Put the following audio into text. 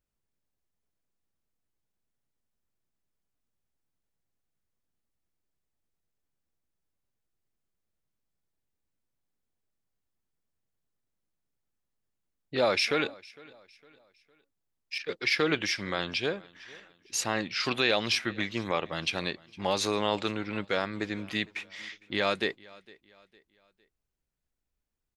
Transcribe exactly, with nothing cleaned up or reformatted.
Ya şöyle şö- şöyle düşün bence. Sen şurada yanlış bir bilgin var bence. Hani mağazadan aldığın ürünü beğenmedim deyip iade